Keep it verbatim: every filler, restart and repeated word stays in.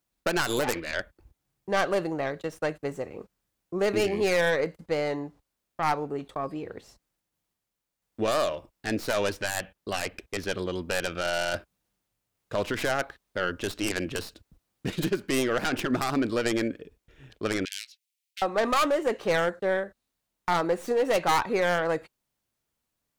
But not living there. Not living there, just like visiting. Living mm-hmm. here, it's been probably twelve years. Whoa. And so is that, like, is it a little bit of a culture shock? Or just even just just being around your mom and living in living in the house? Uh, my mom is a character. Um, as soon as I got here, like,